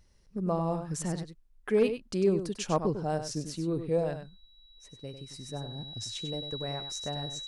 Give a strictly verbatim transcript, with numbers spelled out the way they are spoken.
"Mamma has had a great deal to trouble her since you were here," said Lady Susanna, as she led the way upstairs.